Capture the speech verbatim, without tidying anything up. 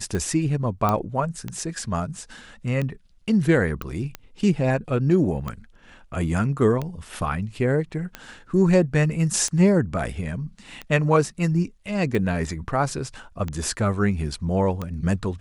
to see him about once in six months, and invariably he had a new woman, a young girl of fine character, who had been ensnared by him and was in the agonizing process of discovering his moral and mental